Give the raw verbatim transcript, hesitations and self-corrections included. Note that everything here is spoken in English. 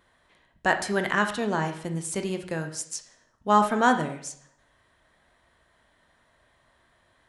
but to an afterlife in the city of ghosts, while from others,